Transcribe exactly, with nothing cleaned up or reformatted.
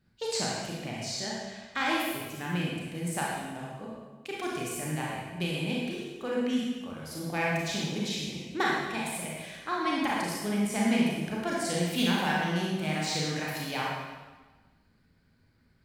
e cioè che Pesh ha effettivamente pensato un logo che potesse andare bene piccolo piccolo su quarantacinque vicini, ma anche essere aumentato esponenzialmente di proporzioni fino a fare un'intera scenografia.